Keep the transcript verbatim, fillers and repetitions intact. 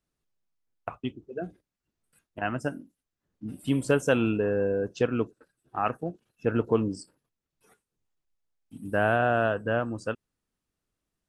تحقيق كده. يعني مثلا في مسلسل آه، تشيرلوك، عارفه شيرلوك هولمز؟ ده ده مسلسل